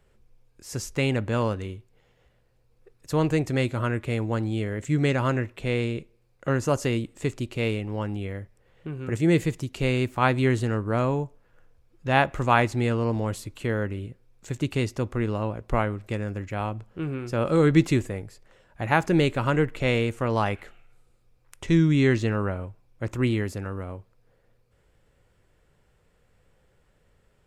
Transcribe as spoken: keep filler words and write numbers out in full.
sustainability. It's one thing to make one hundred K in one year. If you made one hundred K, or let's say fifty K in one year, mm-hmm. but if you made fifty K five years in a row, that provides me a little more security. fifty K is still pretty low. I probably would get another job. Mm-hmm. So it would be two things. I'd have to make one hundred K for like two years in a row or three years in a row.